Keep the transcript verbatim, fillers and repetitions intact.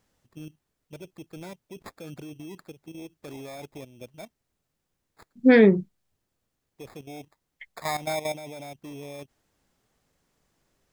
कि मतलब कितना कुछ कंट्रीब्यूट करती है एक परिवार के अंदर ना। हम्म जैसे वो खाना वाना बनाती है,